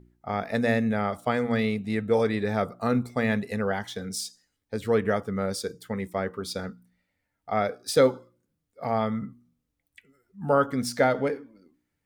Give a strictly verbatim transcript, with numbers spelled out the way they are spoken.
Uh, and then uh, finally, the ability to have unplanned interactions has really dropped the most at twenty-five percent. Uh, so, um, Mark and Scott, what